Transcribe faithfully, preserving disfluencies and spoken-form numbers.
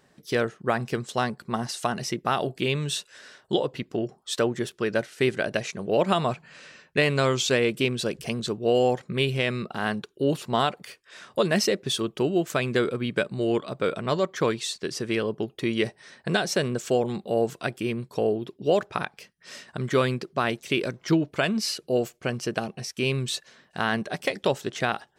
your rank and flank mass fantasy battle games, a lot of people still just play their favourite edition of Warhammer. Then there's uh, games like Kings of War, Mayhem and Oathmark. On this episode though, we'll find out a wee bit more about another choice that's available to you, and that's in the form of a game called Warpack. I'm joined by creator Joe Prince of Prince of Darkness Games, and I kicked off the chat